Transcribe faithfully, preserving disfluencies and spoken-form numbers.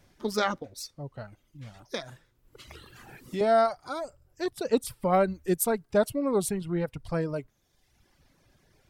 Apples, apples. Okay. Yeah. Yeah. Yeah. I, it's it's fun. It's like that's one of those things where you have to play like